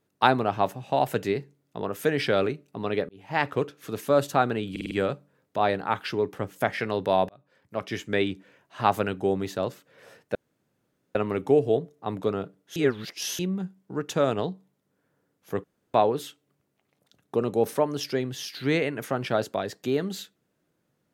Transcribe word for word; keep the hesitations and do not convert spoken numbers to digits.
I'm going to have half a day. I'm going to finish early. I'm going to get my hair cut for the first time in a year by an actual professional barber, not just me having a go myself. Then I'm going to go home. I'm going to stream Returnal for a couple hours. Going to go from the stream straight into Franchise Buys games.